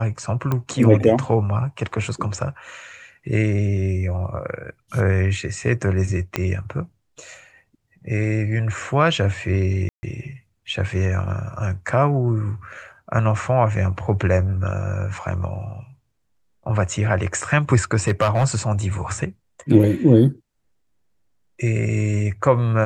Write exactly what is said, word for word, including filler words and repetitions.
par exemple, ou qui ont des traumas, quelque chose comme ça. Et euh, euh, j'essaie de les aider un peu. Et une fois, j'avais, j'avais un, un cas où un enfant avait un problème euh, vraiment, on va dire, à l'extrême, puisque ses parents se sont divorcés. Oui, oui. Et comme